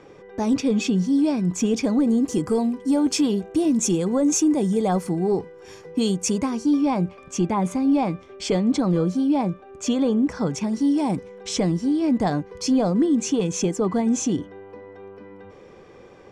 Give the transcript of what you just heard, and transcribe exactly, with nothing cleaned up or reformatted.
白城市医院竭诚为您提供优质、便捷、温馨的医疗服务，与吉大医院、吉大三院、省肿瘤医院、吉林口腔医院、省医院等均有密切协作关系。